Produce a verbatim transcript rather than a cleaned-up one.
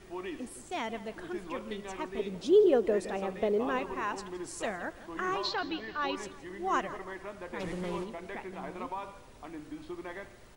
Instead of the comfortably tepid, genial ghost I have been in my past, sir, I shall be iced water, cried the lady threateningly.